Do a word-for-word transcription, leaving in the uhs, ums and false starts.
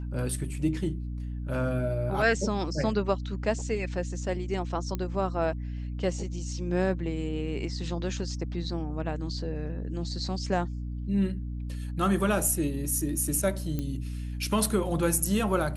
heu, ce que tu décris. Heu, Ouais, après sans sans ouais. devoir tout casser, enfin, c'est ça l'idée, enfin, sans devoir, heu, casser des immeubles et et ce genre de choses. C'était plus dans voilà, dans ce dans ce sens-là. Mmh. Non, mais voilà, c'est c'est c'est ça qui je pense qu'on doit se dire, voilà